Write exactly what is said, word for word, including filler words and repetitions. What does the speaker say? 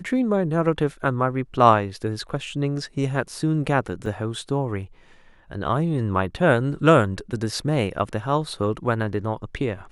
Between my narrative and my replies to his questionings, he had soon gathered the whole story, and I in my turn learned the dismay of the household when I did not appear.